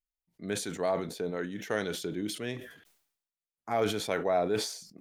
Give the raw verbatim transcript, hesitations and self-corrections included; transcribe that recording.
Missus Robinson, are you trying to seduce me? I was just like, wow, this